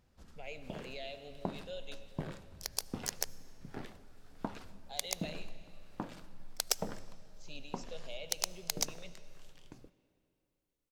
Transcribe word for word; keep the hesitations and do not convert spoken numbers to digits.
भाई बढ़िया है वो मूवी तो। अरे भाई सीरीज तो है लेकिन जो मूवी में